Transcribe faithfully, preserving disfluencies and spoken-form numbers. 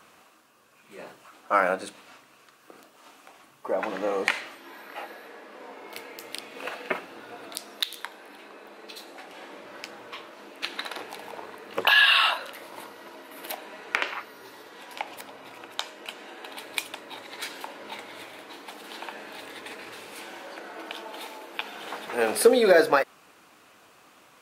Yeah. Alright, I'll just grab one of those. And some of you guys might